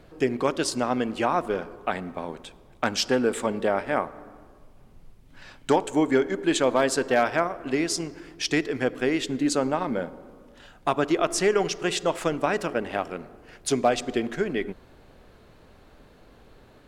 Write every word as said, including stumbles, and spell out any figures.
den Gottesnamen Jahwe einbaut, anstelle von der Herr. Dort, wo wir üblicherweise der Herr lesen, steht im Hebräischen dieser Name. Aber die Erzählung spricht noch von weiteren Herren, zum Beispiel den Königen.